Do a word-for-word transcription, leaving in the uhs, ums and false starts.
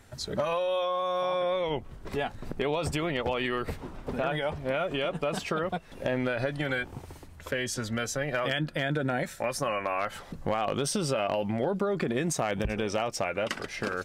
So oh, yeah. It was doing it while you were... There we go. Yeah, yep, that's true. And the head unit face is missing. Was, and and a knife. Well, that's not a knife. Wow, this is uh, more broken inside than it is outside, that's for sure.